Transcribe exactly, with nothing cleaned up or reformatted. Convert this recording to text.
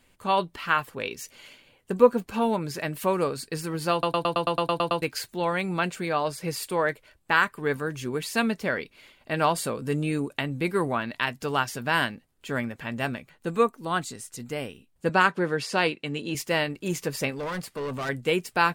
called Pathways. The book of poems and photos is the result of exploring Montreal's historic Back River Jewish Cemetery, and also the new and bigger one at De La Savane during the pandemic. The book launches today. The Back River site in the East End, east of Saint Lawrence Boulevard, dates back